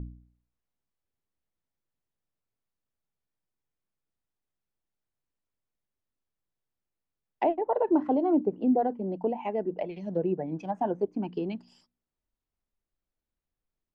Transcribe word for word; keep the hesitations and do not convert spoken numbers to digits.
ايوه برضك، ما خلينا متفقين برك ان كل حاجه بيبقى ليها ضريبه. يعني انت مثلا لو سبتي مكانك.